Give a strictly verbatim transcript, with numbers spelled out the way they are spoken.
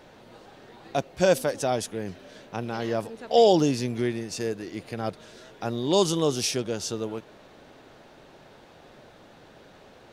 A perfect ice cream. And now you have all these ingredients here that you can add, and loads and loads of sugar so that we're